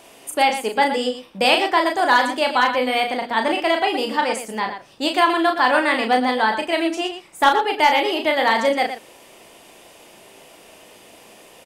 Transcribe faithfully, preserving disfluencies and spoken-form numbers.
Square సిబ్బంది డేగ కళ్ళతో రాజకీయ పార్టీల నేతల కదలికలపై నిఘా వేస్తున్నారు. ఈ క్రమంలో కరోనా నిబంధనలు అతిక్రమించి సభ పెట్టారని ఈటెల రాజేందర్